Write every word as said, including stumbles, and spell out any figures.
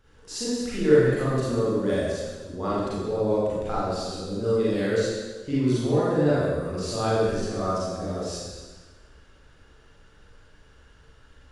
Since Peter had come to know the Reds, who wanted to blow up the palaces of the millionaires, he was more than ever on the side of his gods and goddesses.